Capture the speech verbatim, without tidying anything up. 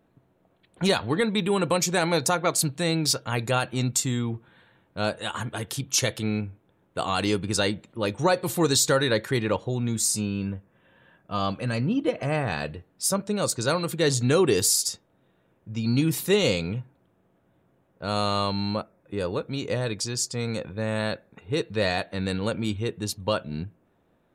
yeah, we're going to be doing a bunch of that. I'm going to talk about some things I got into. Uh, I, I keep checking the audio because I, like, right before this started, I created a whole new scene. Um, and I need to add something else because I don't know if you guys noticed the new thing. Um, yeah, let me add existing that, hit that, and then let me hit this button.